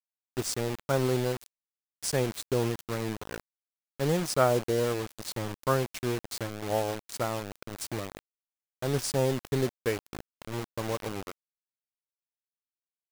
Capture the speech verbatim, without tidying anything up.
the same cleanliness, the same stillness reigned there. And inside there was the same furniture, the same walls, sounds, and smells, and the same timid faces, even somewhat older.